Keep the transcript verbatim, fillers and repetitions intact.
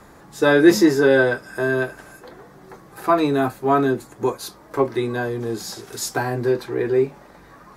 So this is a, a funny enough one of what's probably known as a standard, really.